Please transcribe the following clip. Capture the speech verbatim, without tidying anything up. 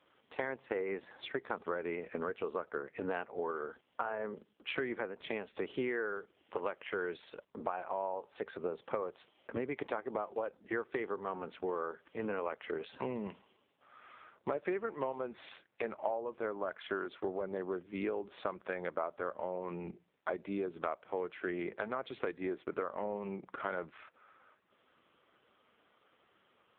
Terrence Hayes, Srikanth Reddy, and Rachel Zucker in that order. I'm sure you've had the chance to hear the lectures by all six of those poets. Maybe you could talk about what your favorite moments were in their lectures. Mm. My favorite moments in all of their lectures were when they revealed something about their own ideas about poetry, and not just ideas, but their own kind of